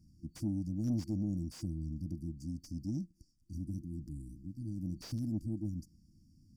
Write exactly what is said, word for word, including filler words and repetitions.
to the Wednesday morning show on W G T D and Gateway Bay. We do even exciting programs